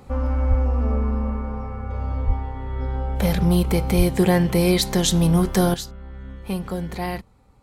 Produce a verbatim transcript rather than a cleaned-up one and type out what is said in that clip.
Permítete durante estos minutos encontrar